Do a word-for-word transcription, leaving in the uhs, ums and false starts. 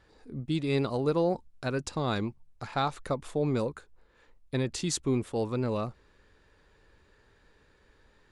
Beat in a little at a time, a half cupful milk and a teaspoonful vanilla.